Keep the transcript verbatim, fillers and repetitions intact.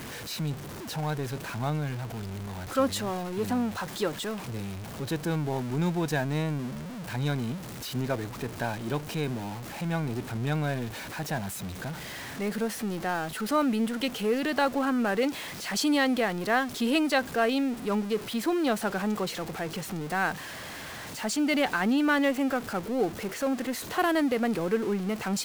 심히 청와대에서 당황을 하고 있는 것 같아요. 그렇죠. 예상 네. 밖이었죠. 네. 어쨌든 뭐 문 후보자는 당연히 진위가 왜곡됐다 이렇게 뭐 해명 내지 변명을 하지 않았습니까? 네, 그렇습니다. 조선민족에 게으르다고 한 말은 자신이 한 게 아니라 기행작가인 영국의 비솜 여사가 한 것이라고 밝혔습니다. 자신들의 안위만을 생각하고 백성들을 수탈하는 데만 열을 올리는 당시